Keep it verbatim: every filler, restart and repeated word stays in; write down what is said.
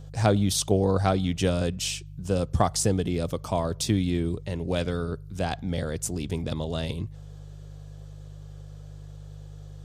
how you score, how you judge the proximity of a car to you and whether that merits leaving them a lane.